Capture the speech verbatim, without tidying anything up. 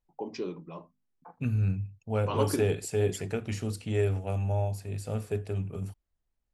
comme tu es blanc. Mhm. Ouais, ouais, Pendant que les c'est, c'est, c'est quelque chose qui est vraiment, c'est, c'est un fait,